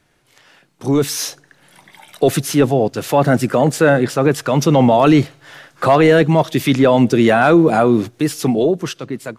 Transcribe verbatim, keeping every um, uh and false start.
Berufsoffizier geworden. Vorher haben sie ganz, ich sage jetzt, ganz normale Karriere gemacht, wie viele andere auch, auch bis zum Oberst. Da gibt es auch